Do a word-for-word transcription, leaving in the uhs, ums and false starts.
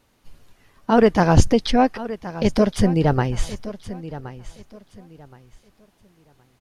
Haur eta gaztetxoak etortzen dira maiz.